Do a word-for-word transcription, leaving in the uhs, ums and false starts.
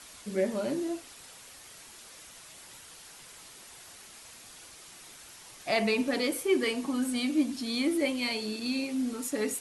Uberlândia. É bem parecida, inclusive dizem aí no seu